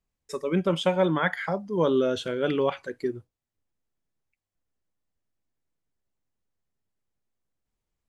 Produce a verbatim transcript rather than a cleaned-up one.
طب انت مشغل معاك حد ولا شغال لوحدك كده؟